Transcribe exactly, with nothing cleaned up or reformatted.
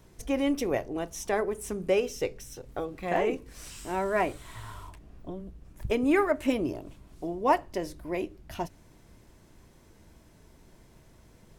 Let's get into it. Let's start with some basics, okay? okay. All right. In your opinion, what does great customer